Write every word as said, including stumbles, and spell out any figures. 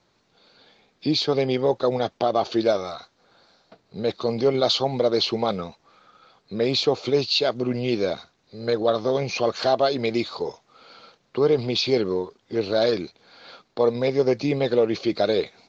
Hizo de mi boca una espada afilada, me escondió en la sombra de su mano, me hizo flecha bruñida, me guardó en su aljaba y me dijo: tú eres mi siervo, Israel, por medio de ti me glorificaré.